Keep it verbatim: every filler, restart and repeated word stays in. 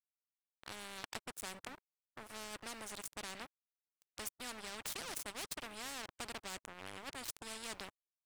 официантом в одном из ресторанов. То есть днем я училась, а вечером я подрабатывала. И вот, значит, я еду